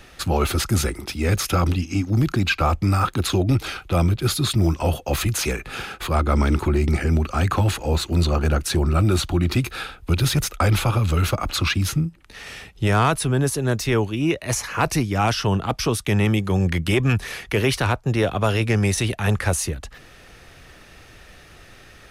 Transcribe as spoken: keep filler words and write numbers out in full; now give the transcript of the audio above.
Wolfes gesenkt. Jetzt haben die E U-Mitgliedstaaten nachgezogen. Damit ist es nun auch offiziell. Frage an meinen Kollegen Helmut Eickhoff aus unserer Redaktion Landespolitik. Wird es jetzt einfacher, Wölfe abzuschießen? Ja, zumindest in der Theorie. Es hatte ja schon Abschussgenehmigungen gegeben. Gerichte hatten die aber regelmäßig einkassiert.